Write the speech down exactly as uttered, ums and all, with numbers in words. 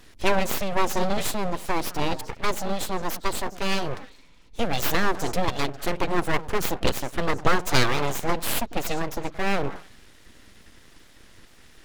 Here we see resolution in the first stage, but resolution of a special kind. He resolved to do it like jumping over a precipice or from a bell tower, and his legs shook as he went to the ground.